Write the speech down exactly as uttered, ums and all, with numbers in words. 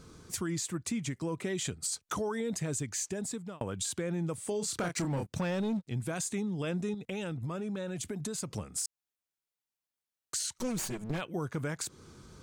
Three strategic locations. Corient has extensive knowledge spanning the full spectrum of planning, investing, lending, and money management disciplines. Exclusive network of experts.